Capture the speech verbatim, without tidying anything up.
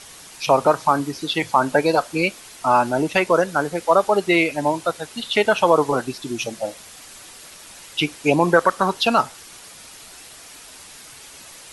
সরকার fund দিচ্ছে, সেই ফান্ডটাকে আপনি নালিফাই করেন, নালিফাই করার পরে যে অ্যামাউন্টটা থাকছে সেটা সবার উপরে ডিস্ট্রিবিউশন করেন। ঠিক এমন ব্যাপারটা হচ্ছে না?